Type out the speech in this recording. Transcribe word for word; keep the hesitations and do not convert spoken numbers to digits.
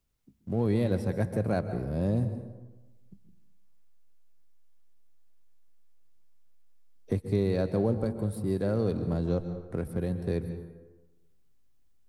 Muy bien, la sacaste rápido, ¿eh? Es que Atahualpa es considerado el mayor referente del